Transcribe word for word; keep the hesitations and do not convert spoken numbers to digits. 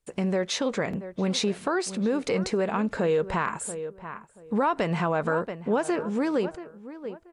and their children when she first moved into it on Koyo Pass. Robin, however, wasn't really